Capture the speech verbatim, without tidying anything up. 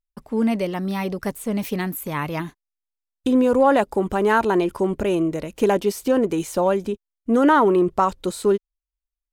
lacune della mia educazione finanziaria. Il mio ruolo è accompagnarla nel comprendere che la gestione dei soldi non ha un impatto sol-